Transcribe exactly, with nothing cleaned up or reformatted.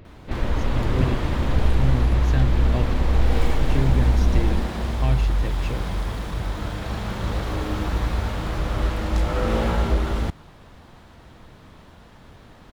Example of Jugendstil architecture.